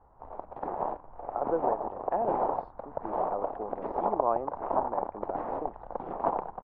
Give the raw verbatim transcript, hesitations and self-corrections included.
Other resident animals include California sea lions and American black sphinx.